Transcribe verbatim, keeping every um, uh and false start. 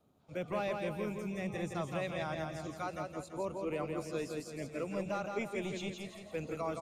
Pe ploaie, pe vânt, nu ne interesa vremea, ne-am descurcat, ne-am pus corturi, am vrut să-i susținem pe români, dar îi felicit pentru că au